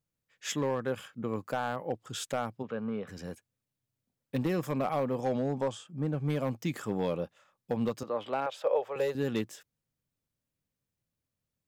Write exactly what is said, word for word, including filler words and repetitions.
slordig door elkaar opgestapeld en neergezet. Een deel van de oude rommel was min of meer antiek geworden, omdat het als laatste overleden lid